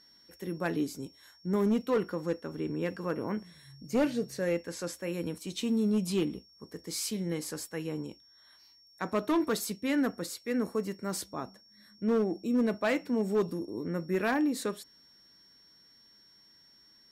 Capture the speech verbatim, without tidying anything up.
некоторые болезни. Но не только в это время. Я говорю, он держится, это состояние, в течение недели. Вот это сильное состояние. А потом постепенно, постепенно уходит на спад. Ну, именно поэтому воду набирали, собственно,